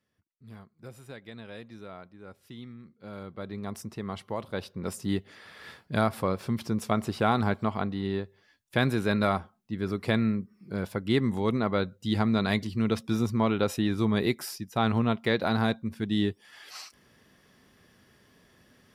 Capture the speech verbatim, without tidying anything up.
Ja, das ist ja generell dieser, dieser Theme äh, bei dem ganzen Thema Sportrechten, dass die ja vor fünfzehn, zwanzig Jahren halt noch an die Fernsehsender, die wir so kennen, äh, vergeben wurden, aber die haben dann eigentlich nur das Business Model, dass sie Summe X, sie zahlen hundert Geldeinheiten für die